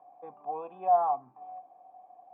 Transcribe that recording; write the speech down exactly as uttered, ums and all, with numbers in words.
eh, podría